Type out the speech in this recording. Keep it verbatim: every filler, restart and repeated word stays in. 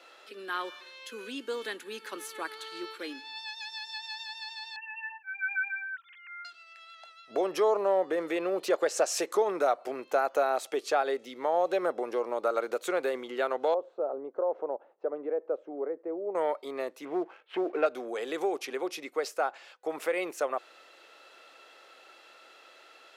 now to rebuild and reconstruct Ukraine. Buongiorno, benvenuti a questa seconda puntata speciale di Modem. Buongiorno dalla redazione, da Emiliano Boss al microfono. Siamo in diretta su Rete uno, in tivù su La due. Le voci, le voci di questa conferenza, una